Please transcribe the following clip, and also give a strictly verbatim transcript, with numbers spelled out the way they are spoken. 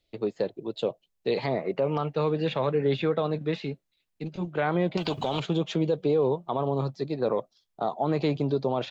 হয়েছে আর কি, বুঝছো? তো হ্যাঁ, এটা মানতে হবে যে শহরের রেশিওটা অনেক বেশি, কিন্তু গ্রামেও কিন্তু কম সুযোগ সুবিধা পেয়েও আমার মনে হচ্ছে কি ধরো আহ, অনেকেই কিন্তু তোমার